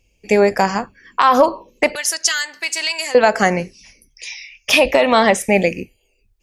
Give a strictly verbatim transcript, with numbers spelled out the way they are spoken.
देते हुए कहा, आहो ते परसों चांद पे चलेंगे हलवा खाने। कहकर माँ हंसने लगी।